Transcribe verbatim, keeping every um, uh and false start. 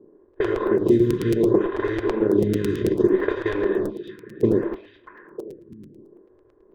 El objetivo era construir una línea de fortificaciones en